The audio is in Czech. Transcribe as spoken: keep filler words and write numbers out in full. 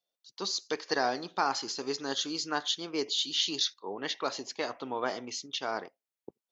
Tyto spektrální pásy se vyznačují značně větší šířkou než klasické atomové emisní čáry.